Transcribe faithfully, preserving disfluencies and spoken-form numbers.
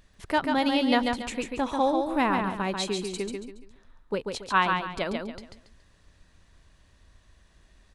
I've got money enough to treat the whole crowd if I choose to, which I don't.